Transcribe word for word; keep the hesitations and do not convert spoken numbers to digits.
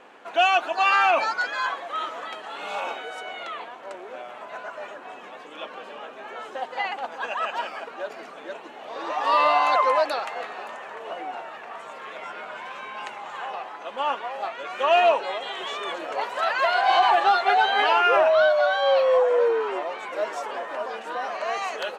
Go, come on! ¡Ah, qué buena! Come on, let's go! Open, open, open!